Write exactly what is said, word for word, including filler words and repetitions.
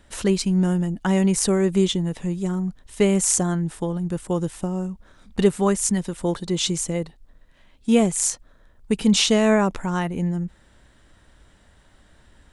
fleeting moment, I only saw a vision of her young, fair son falling before the foe, but her voice never faltered as she said, "Yes, we can share our pride in them."